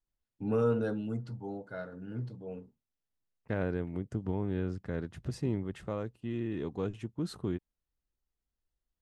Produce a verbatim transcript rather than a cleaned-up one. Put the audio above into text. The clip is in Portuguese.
Mano, é muito bom, cara, muito bom. Cara, é muito bom mesmo, cara. Tipo assim, vou te falar que eu gosto de cuscuz.